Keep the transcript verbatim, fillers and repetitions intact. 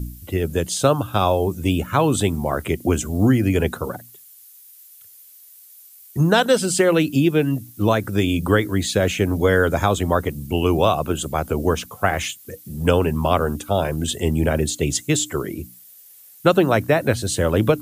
that somehow the housing market was really going to correct. Not necessarily even like the Great Recession where the housing market blew up. It was about the worst crash known in modern times in United States history. Nothing like that necessarily, but